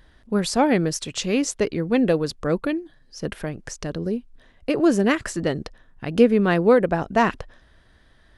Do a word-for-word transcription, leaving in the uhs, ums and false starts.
"We're sorry, Mister Chase, that your window was broken," said Frank steadily. "It was an accident. I give you my word about that."